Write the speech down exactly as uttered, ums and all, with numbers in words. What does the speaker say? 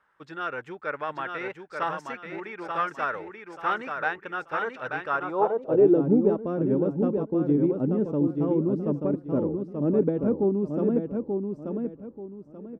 યોજના રજૂ કરવા માટે સાહસિક મૂડી રોકાણકારો, સ્થાનિક બેંકના કરજ અધિકારીઓ અને લઘુ વ્યાપાર વ્યવસ્થાપકો જેવી અન્ય સંસ્થાઓનો સંપર્ક કરો અને બેઠકોનું સમય બેઠકોનું સમય બેઠકોનું સમય